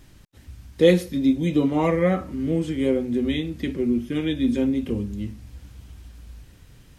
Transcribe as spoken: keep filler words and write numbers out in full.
Testi di Guido Morra, musiche, arrangiamenti e produzione di Gianni Togni.